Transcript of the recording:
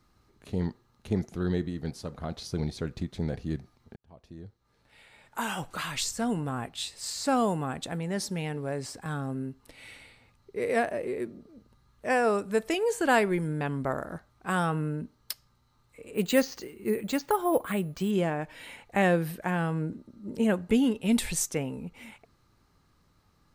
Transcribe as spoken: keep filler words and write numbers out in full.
came came through, maybe even subconsciously when you started teaching, that he had taught to you? Oh gosh, so much, so much. I mean, this man was, um, uh, oh, the things that I remember, um, it just, it, just the whole idea of, um, you know, being interesting.